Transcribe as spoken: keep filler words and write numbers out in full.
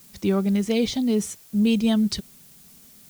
If the organization is medium to